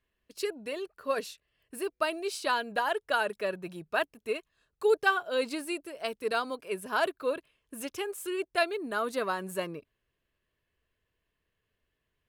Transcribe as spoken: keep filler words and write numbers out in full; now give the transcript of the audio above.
مےٚ چھ دل خۄش ز پننہ شاندار کارکردگی پتہٕ تہ کوتاہ عاجزی تہٕ احترامک اظہار کوٚر زٹھین سۭتۍ تمہ نوجوان زنہ۔